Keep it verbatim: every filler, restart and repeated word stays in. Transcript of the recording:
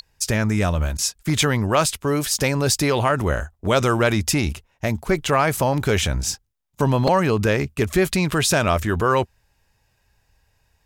Stand the elements, featuring rust-proof stainless steel hardware, weather-ready teak, and quick-dry foam cushions. For Memorial Day, get fifteen percent off your Burrow